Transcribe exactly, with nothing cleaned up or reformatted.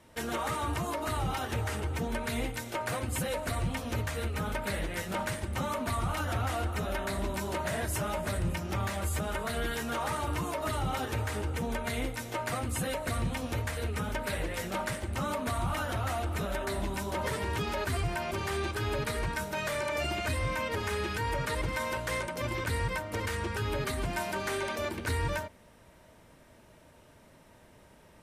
कम से कम इतना कहना हमारा करो, ऐसा बनना सवरना मुबारक तुम्हें, कम से कम इतना कहना हमारा करो।